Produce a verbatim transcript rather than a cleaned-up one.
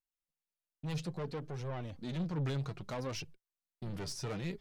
нещо, което е пожелание. Един проблем, като казваш инвестиране,